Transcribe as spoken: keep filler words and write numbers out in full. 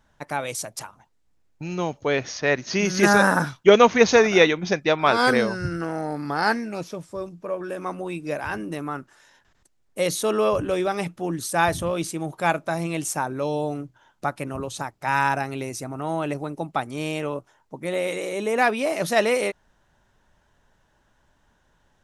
la cabeza, chavo. No puede ser. Sí, sí. Nah. Esa, yo no fui ese día, yo me sentía mal, man, creo. No, mano, eso fue un problema muy grande, man. Eso lo, lo iban a expulsar, eso hicimos cartas en el salón para que no lo sacaran. Y le decíamos, no, él es buen compañero, porque él, él era bien, o sea, él, él